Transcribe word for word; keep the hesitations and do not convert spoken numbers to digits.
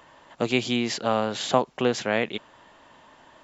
Okay, he's uh sockless, right?